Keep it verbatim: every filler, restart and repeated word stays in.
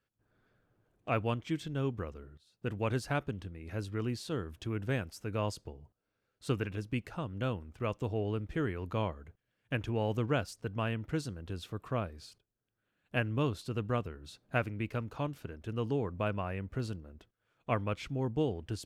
I want you to know, brothers, that what has happened to me has really served to advance the gospel, so that it has become known throughout the whole imperial guard, and to all the rest that my imprisonment is for Christ. And most of the brothers, having become confident in the Lord by my imprisonment, are much more bold to speak